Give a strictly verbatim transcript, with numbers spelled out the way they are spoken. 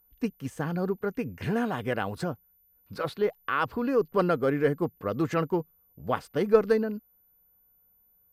ती किसानहरूप्रति घृणा लागेर आउँछ जसले आफूले उत्पन्न गरिरहेको प्रदूषणको वास्तै गर्दैनन्।